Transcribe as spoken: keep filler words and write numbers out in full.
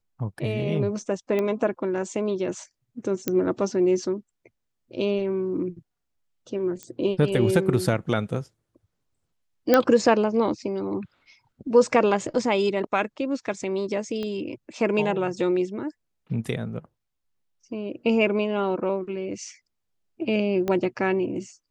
Ok. Eh, me gusta experimentar con las semillas, entonces me la paso en eso. Em, ¿Qué más? O sea, ¿te gusta Em, cruzar plantas? no cruzarlas, no, sino buscarlas, o sea, ir al parque y buscar semillas y Oh, germinarlas yo misma. entiendo. Sí, he germinado robles, eh, guayacanes.